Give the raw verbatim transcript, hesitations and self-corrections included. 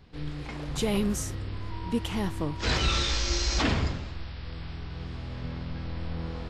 James, be careful.